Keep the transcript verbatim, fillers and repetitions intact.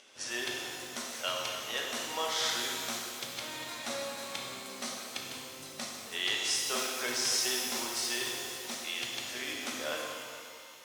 Там нет машин, есть только семь путей, и ты один.